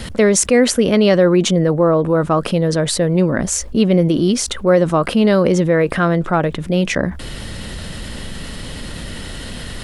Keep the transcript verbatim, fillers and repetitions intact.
There is scarcely any other region in the world where volcanoes are so numerous, even in the East, where the volcano is a very common product of nature.